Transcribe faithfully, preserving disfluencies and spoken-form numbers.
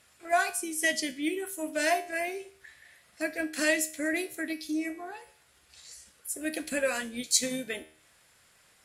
Roxy's such a beautiful baby. Who can pose pretty for the camera. So we can put her on YouTube and